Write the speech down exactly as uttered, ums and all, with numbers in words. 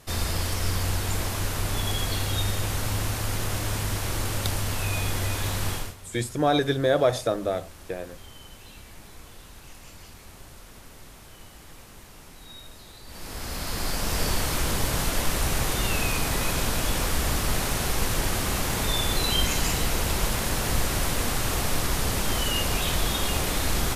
Suistimal edilmeye başlandı artık yani.